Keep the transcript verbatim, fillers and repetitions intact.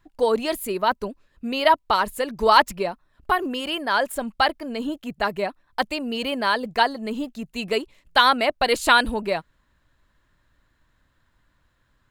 Courier ਸੇਵਾ ਤੋਂ ਮੇਰਾ ਪਾਰਸਲ ਗੁਆਚ ਗਿਆ ਪਰ ਮੇਰੇ ਨਾਲ ਸੰਪਰਕ ਨਹੀਂ ਕੀਤਾ ਗਿਆ ਅਤੇ ਮੇਰੇ ਨਾਲ ਗੱਲ ਨਹੀਂ ਕੀਤੀ ਗਈ ਤਾਂ ਮੈਂ ਪਰੇਸ਼ਾਨ ਹੋ ਗਿਆ।